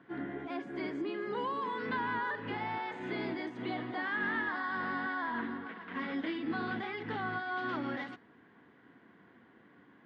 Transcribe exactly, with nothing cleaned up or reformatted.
Este es mi mundo que se despierta al ritmo del corazón.